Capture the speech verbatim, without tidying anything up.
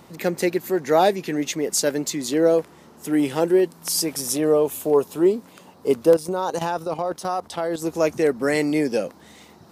You can come take it for a drive. You can reach me at seven two zero, three hundred, six zero four three. It does not have the hardtop. Tires look like they're brand new though.